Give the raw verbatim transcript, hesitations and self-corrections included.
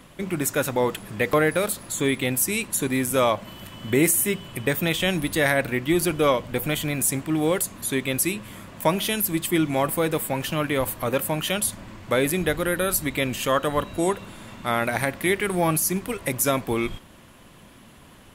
Going to discuss about decorators. So you can see, so this is the basic definition which I had reduced the definition in simple words. So you can see functions which will modify the functionality of other functions. By using decorators we can short our code, and I had created one simple example.